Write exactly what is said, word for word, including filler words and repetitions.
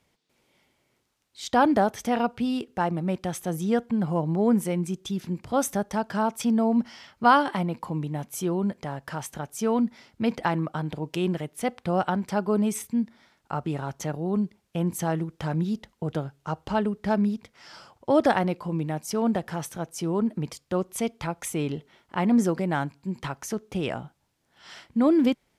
Standardtherapie beim metastasierten hormonsensitiven Prostatakarzinom war eine Kombination der Kastration mit einem Androgenrezeptorantagonisten, Abiraterone, Enzalutamid oder Apalutamid, oder eine Kombination der Kastration mit Docetaxel, einem sogenannten Taxoter. Nun wird